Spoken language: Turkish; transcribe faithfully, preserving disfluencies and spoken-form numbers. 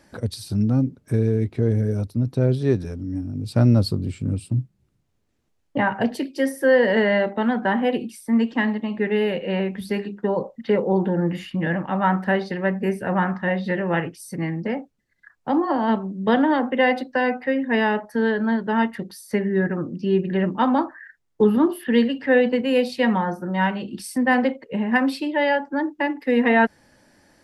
açısından e, köy hayatını tercih ederim yani. Sen nasıl düşünüyorsun? Ya açıkçası e, bana da her ikisinde kendine göre e, güzellikleri olduğunu düşünüyorum. Avantajları ve dezavantajları var ikisinin de. Ama bana birazcık daha köy hayatını daha çok seviyorum diyebilirim. Ama uzun süreli köyde de yaşayamazdım. Yani ikisinden de hem şehir hayatından hem köy hayatından